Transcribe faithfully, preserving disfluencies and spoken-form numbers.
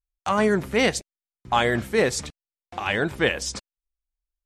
Iron Fist, Iron Fist, Iron Fist.